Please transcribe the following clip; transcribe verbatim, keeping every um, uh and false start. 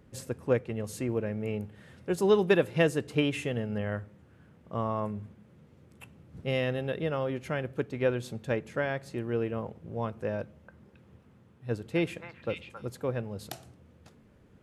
Just the click and you'll see what I mean. There's a little bit of hesitation in there. Um, and, in, you know, you're trying to put together some tight tracks. You really don't want that hesitation. But let's go ahead and listen.